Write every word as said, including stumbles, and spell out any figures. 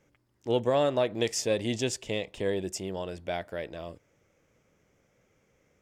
LeBron, like Nick said, he just can't carry the team on his back right now.